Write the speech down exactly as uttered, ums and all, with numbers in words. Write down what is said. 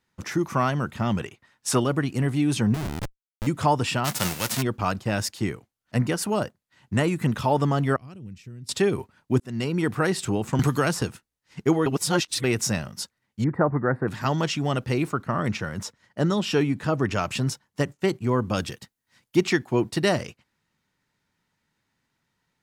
True crime or comedy, celebrity interviews or news. You call the shots on what's in your podcast queue. And guess what? Now you can call them on your auto insurance too with the Name Your Price tool from Progressive. It works with such the way it sounds. You tell Progressive how much you want to pay for car insurance, and they'll show you coverage options that fit your budget. Get your quote today